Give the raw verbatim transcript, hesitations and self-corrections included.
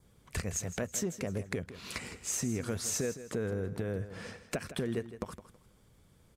très sympathique avec ses recettes de tartelettes